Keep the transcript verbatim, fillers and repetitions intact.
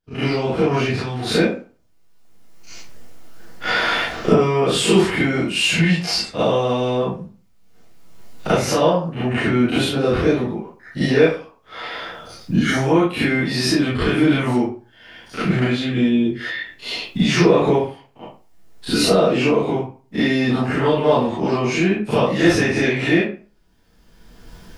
Deux jours après, moi j'ai été remboursé. Euh, sauf que suite à, à ça, donc euh, deux semaines après, donc hier, je vois qu'ils essaient de me prélever de nouveau. Je me dis, mais ils jouent à quoi? C'est ça, ils jouent à quoi? Et donc le lendemain, donc aujourd'hui, enfin hier ça a été réglé,